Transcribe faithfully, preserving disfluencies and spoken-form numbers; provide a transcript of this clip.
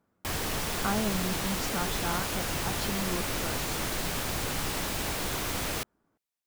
I am meeting Sasha at Hatching Road first.